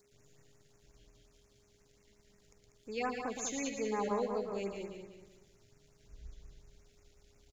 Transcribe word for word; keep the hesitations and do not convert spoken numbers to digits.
Я хочу единорога, Бэби.